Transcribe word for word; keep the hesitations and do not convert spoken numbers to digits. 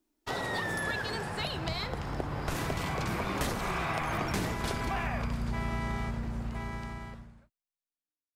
That's freaking insane, man!